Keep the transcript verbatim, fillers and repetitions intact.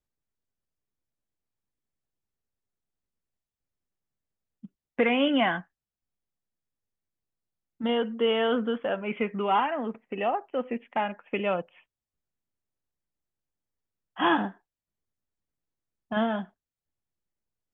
Prenha? Meu Deus do céu. Mas vocês doaram os filhotes ou vocês ficaram com os filhotes? Ah, ah.